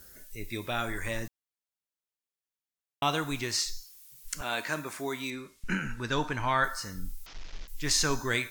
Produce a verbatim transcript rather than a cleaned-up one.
If you'll bow your head. Father, we just uh, come before you with open hearts and just so grateful